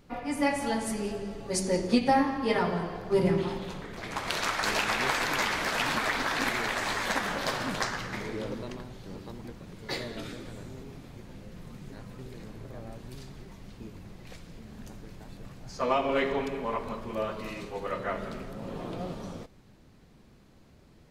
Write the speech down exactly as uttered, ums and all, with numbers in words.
His Excellency Mister Gita Irawan Wiryawan. Assalamualaikum warahmatullahi wabarakatuh.